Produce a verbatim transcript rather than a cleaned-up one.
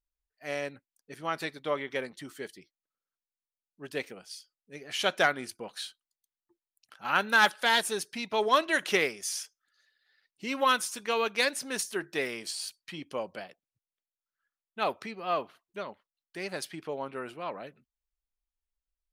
And if you want to take the dog, you're getting two hundred fifty dollars. Ridiculous. Shut down these books. I'm Not Fat Says Peepo Wonder Case. He wants to go against Mister Dave's Peepo bet. No, Peepo. Oh, no. Dave has Peepo Wonder as well, right?